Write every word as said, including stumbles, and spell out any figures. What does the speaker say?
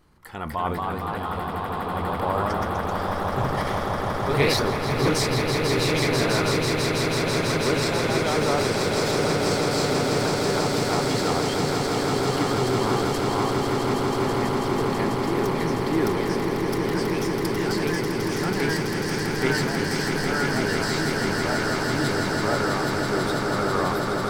kind of bobbing like a barge. Okay, so let's